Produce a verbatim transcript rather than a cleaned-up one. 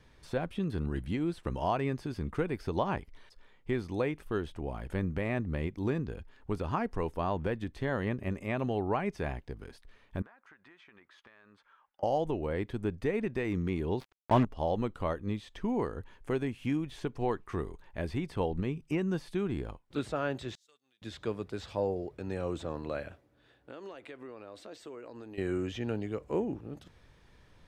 Receptions and reviews from audiences and critics alike. His late first wife and bandmate, Linda, was a high-profile vegetarian and animal rights activist, and that tradition extends all the way to the day-to-day meals on Paul McCartney's tour for the huge support crew, as he told me in the studio. The scientists suddenly discovered this hole in the ozone layer. And I'm like everyone else. I saw it on the news, you know, and you go, oh...